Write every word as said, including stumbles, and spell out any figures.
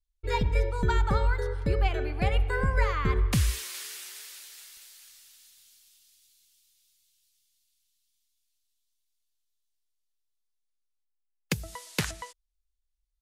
Take this bull by the horns, you better be ready for a ride.